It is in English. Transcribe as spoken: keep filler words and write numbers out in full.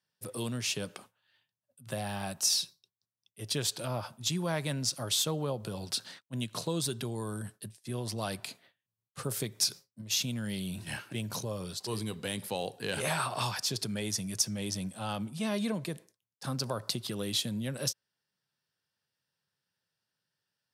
ownership that it just, uh, G-Wagons are so well built. When you close a door, it feels like perfect machinery yeah. being closed. Closing a bank vault. Yeah. Yeah. Oh, it's just amazing. It's amazing. Um, yeah, you don't get tons of articulation. You're